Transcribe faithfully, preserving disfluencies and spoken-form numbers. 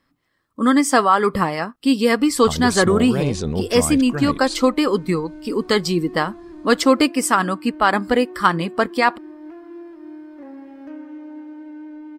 उन्होंने सवाल उठाया कि यह भी सोचना जरूरी है कि ऐसी नीतियों का छोटे उद्योग की उत्तरजीविता व छोटे किसानों की पारंपरिक खाने पर क्या